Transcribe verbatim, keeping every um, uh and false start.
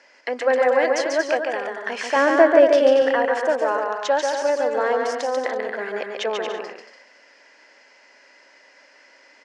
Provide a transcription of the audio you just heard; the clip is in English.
And when I went to look at them, I found that they came out of the rock just where the limestone and the granite joined.